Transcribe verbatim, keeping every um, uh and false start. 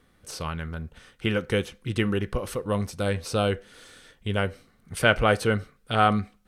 sign him, and he looked good. He didn't really put a foot wrong today. So, you know, fair play to him. Um,